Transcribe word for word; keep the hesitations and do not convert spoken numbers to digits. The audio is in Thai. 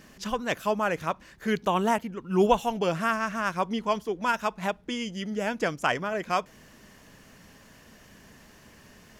ชอบแต่เข้ามาเลยครับคือตอนแรกที่รู้ว่าห้องเบอร์ห้าห้าห้าครับมีความสุขมากครับแฮปปี้ยิ้มแย้มแจ่มใสมากเลยครับ